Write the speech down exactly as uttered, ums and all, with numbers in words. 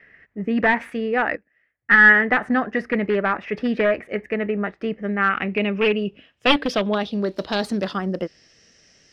the best C E O. And that's not just going to be about strategics. It's going to be much deeper than that. I'm going to really focus on working with the person behind the business.